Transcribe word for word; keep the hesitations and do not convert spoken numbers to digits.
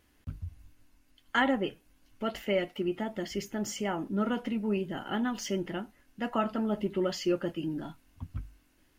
Ara bé, pot fer activitat assistencial no retribuïda en el centre d'acord amb la titulació que tinga.